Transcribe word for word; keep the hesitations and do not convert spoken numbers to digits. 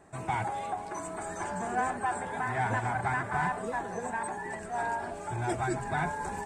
empat. Ya, delapan empat. delapan empat.